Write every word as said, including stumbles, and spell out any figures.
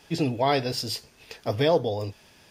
reasons why this is available. And